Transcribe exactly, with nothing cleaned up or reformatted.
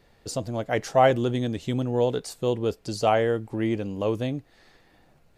Something like, I tried living in the human world. It's filled with desire, greed, and loathing.